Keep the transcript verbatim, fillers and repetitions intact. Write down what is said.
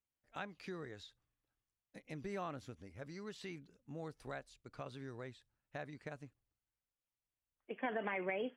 I'm curious, and be honest with me. Have you received more threats because of your race? Have you, Kathy? Because of my race?